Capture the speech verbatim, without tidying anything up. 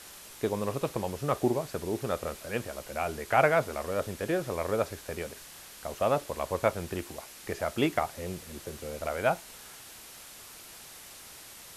que cuando nosotros tomamos una curva se produce una transferencia lateral de cargas de las ruedas interiores a las ruedas exteriores, causadas por la fuerza centrífuga, que se aplica en el centro de gravedad